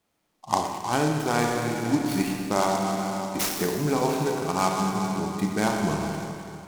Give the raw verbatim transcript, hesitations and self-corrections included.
Auf allen Seiten gut sichtbar ist der umlaufende Graben und die Bergmauer.